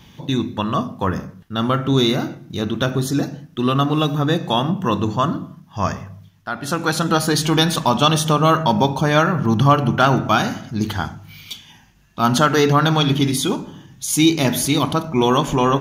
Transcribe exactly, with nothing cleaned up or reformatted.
শক্তি উৎপন্ন কৰে নাম্বাৰ দুই এয়া ইয়া দুটা কৈছিলে তুলনামূলকভাৱে কম প্ৰদূষণ হয় তাৰ পিছৰ কোৱেশ্চনটো আছে ষ্টুডেন্টস ওজন স্তৰৰ অৱক্ষয়ৰ ৰোধৰ দুটা উপায় লিখা তো আনসাৰটো এই ধৰণে মই লিখি দিছো C F C অৰ্থাৎ ক্লোৰোফ্লোৰো